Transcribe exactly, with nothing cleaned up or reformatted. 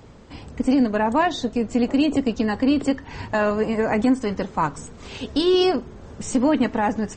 Катерина Барабаш, телекритик и кинокритик агентства «Интерфакс». И сегодня празднуется